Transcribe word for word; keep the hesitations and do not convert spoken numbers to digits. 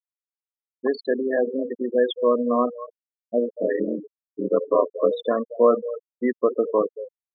This study has been criticized for not adhering to the proper Stanford Protocol.